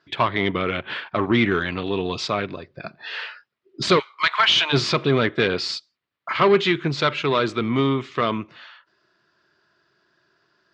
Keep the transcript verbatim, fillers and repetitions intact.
talking about a, a reader in a little aside like that. So my question is something like this. How would you conceptualize the move from